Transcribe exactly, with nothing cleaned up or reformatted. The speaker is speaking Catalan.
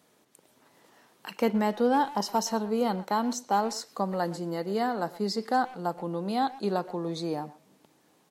Aquest mètode es fa servir en camps tals com l'enginyeria, la física, l'economia i l'ecologia.